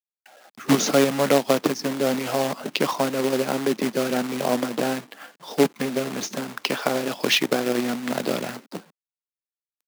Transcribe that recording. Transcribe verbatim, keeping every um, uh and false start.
روزهای ملاقات زندانی‌ها که خانواده‌ام به دیدارم می آمدند خوب می دانستم که خبر خوشی برایم ندارند.